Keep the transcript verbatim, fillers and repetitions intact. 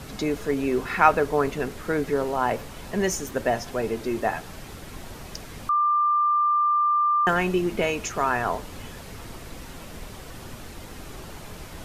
do for you, how they're going to improve your life, and this is the best way to do that. ninety day trial.